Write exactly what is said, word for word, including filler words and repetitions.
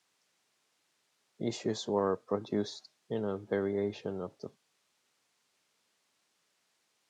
Issues were produced in a variation of the